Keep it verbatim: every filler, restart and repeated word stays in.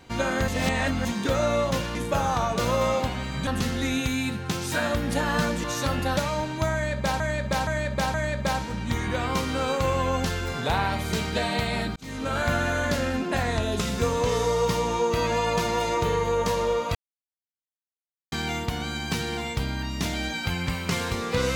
Learn and go, you follow, don't you lead. Sometimes, sometimes don't worry about, worry about, worry about, worry about what you don't know. Life's a dance, you learn as you go.